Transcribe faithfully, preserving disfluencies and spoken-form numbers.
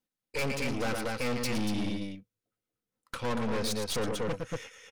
anti-left, anti-communist sort of